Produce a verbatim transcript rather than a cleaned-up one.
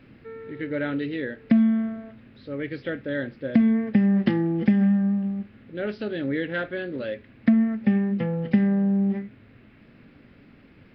you could go down to here. So we could start there instead. Notice something weird happened, like